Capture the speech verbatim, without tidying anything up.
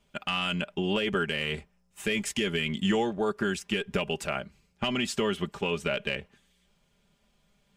on Labor Day, Thanksgiving, your workers get double time? How many stores would close that day?